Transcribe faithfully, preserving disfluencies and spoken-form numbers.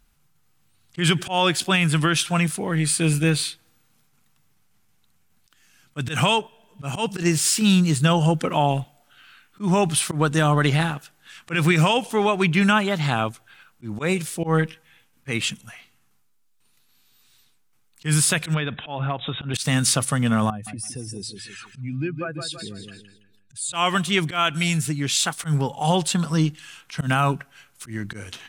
Here's what Paul explains in verse twenty-four. He says this, but that hope, the hope that is seen is no hope at all. Who hopes for what they already have? But if we hope for what we do not yet have, we wait for it patiently. Here's the second way that Paul helps us understand suffering in our life. He says this, when you live by the Spirit, the sovereignty of God means that your suffering will ultimately turn out for your good.